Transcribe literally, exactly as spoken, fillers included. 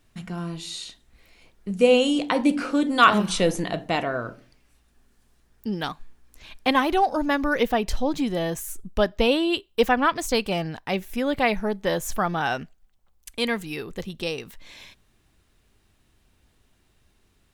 my gosh. They I, they could not have chosen a better. No. And I don't remember if I told you this, but they, if I'm not mistaken, I feel like I heard this from a interview that he gave.